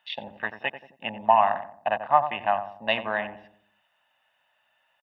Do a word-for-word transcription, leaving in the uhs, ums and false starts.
For six in Mar at a coffee house neighboring